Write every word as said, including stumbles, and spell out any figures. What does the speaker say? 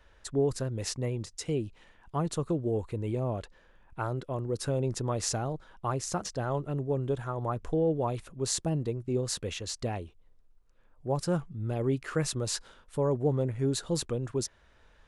water misnamed tea, I took a walk in the yard, and on returning to my cell I sat down and wondered how my poor wife was spending the auspicious day. What a merry Christmas for a woman whose husband was